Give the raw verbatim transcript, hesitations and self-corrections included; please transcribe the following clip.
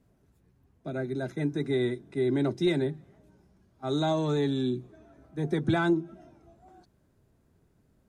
para que la gente que, que menos tiene, al lado del, de este plan